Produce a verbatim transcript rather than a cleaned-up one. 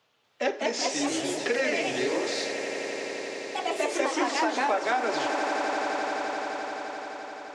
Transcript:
É preciso crer em Deus. É preciso pagar as